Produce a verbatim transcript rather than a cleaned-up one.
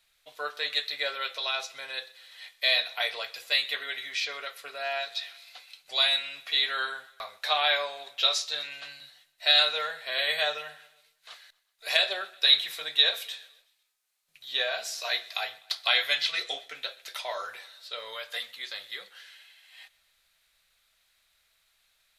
birthday get-together at the last minute, and I'd like to thank everybody who showed up for that. Glenn, Peter, um, Kyle, Justin, Heather. Hey, Heather. Heather, thank you for the gift. Yes, I, I, I eventually opened up the card, so uh, thank you, thank you.